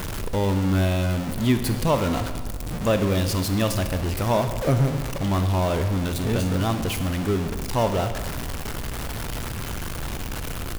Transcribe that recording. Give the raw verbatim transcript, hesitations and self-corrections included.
om eh, YouTube-tavlorna. Vad är då en sån som jag snackar att vi ska ha. Uh-huh. Om man har hundra prenumeranter som har en guldtavla.